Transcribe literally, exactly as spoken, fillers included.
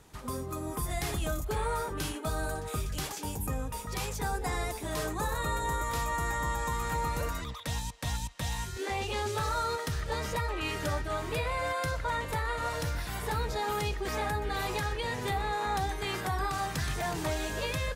我不曾有过迷惘，一起走，追求那渴望。每个梦都相遇朵朵棉花糖，从这里扑向那遥远的地方，让每一